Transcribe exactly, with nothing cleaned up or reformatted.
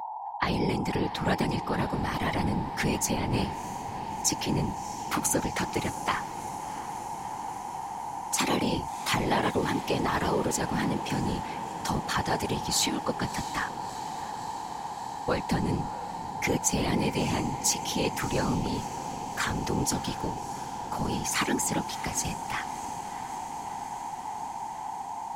아일랜드를 돌아다닐 거라고 말하라는 그의 제안에 지키는 폭섭을 터뜨렸다. 차라리 달나라로 함께 날아오르자고 하는 편이 더 받아들이기 쉬울 것 같았다. 월터는 그 제안에 대한 지키의 두려움이 감동적이고 거의 사랑스럽기까지 했다.